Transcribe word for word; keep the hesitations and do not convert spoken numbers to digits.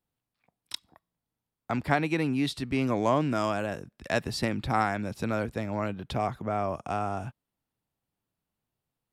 I'm kind of getting used to being alone, though, at a, at the same time. That's another thing I wanted to talk about. Uh,